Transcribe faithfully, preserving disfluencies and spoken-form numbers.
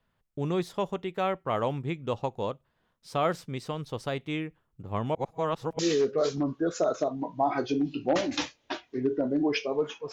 ঊনৈছশ শতিকাৰ প্ৰাৰম্ভিক দশকত চাৰ্চ মিছন ছ'চাইটিৰ ধৰ্মঘটৰ Ele era muito bom, ele também gostava de